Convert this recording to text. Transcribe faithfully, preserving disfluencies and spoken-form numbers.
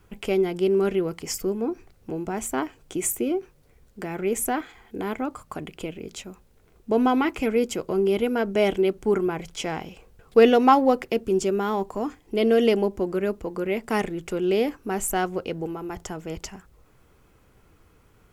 Kenya gin moriwo Kisumu, Mombasa, Kisii, Garissa, Narok kod Kericho. Boma ma Kericho ong'ere maber ne pur mar chai. Welo mawuok e pinje maoko neno le mopogore opogore kar rito le ma savo e boma ma Taveta.